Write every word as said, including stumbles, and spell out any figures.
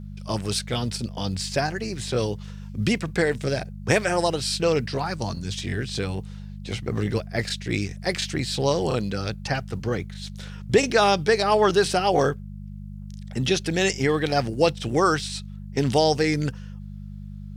of Wisconsin on Saturday, so be prepared for that. We haven't had a lot of snow to drive on this year, so just remember to go extra, extra slow and uh, tap the brakes. Big, uh, big hour this hour. In just a minute here, we're going to have What's Worse involving